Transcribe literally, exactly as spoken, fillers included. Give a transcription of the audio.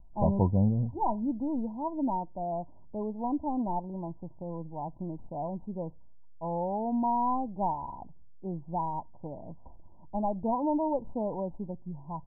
Doppelganger? Yeah, you do. You have them out there. There was one time Natalie, my sister, was watching the show, and she goes, "Oh my God, is that Chris?" And I don't remember what show it was. She's like, "You have